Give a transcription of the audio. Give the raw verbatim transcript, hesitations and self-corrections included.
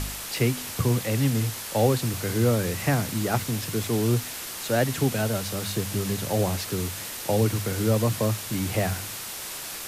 take på anime. Og som du kan høre her i aftenens episode, så er de to værter altså også blevet lidt overrasket. Og du kan høre hvorfor lige her.